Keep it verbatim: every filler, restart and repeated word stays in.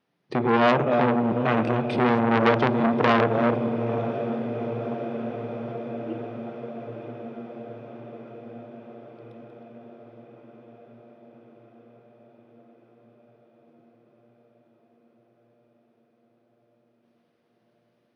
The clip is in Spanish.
dibujar con alguien que no vaya a comprar.